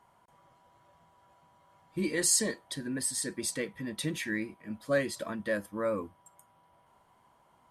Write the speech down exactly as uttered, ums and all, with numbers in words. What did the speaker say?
He is sent to the Mississippi State Penitentiary and placed on death row.